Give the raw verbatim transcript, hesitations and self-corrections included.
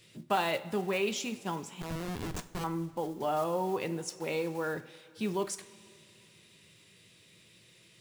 But the way she films him is from below in this way where he looks